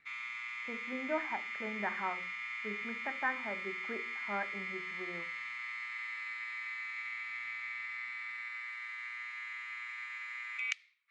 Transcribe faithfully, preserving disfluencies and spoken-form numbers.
His widow had claimed the house, which Mister Tan had bequeathed her in his will.